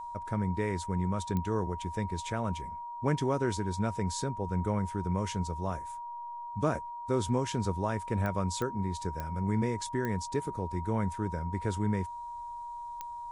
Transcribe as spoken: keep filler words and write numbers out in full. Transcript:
upcoming days when you must endure what you think is challenging, when to others it is nothing simple than going through the motions of life. But, those motions of life can have uncertainties to them, and we may experience difficulty going through them because we may